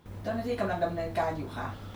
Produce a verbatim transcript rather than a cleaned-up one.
เจ้าหน้าที่กำลังดำเนินการอยู่ค่ะ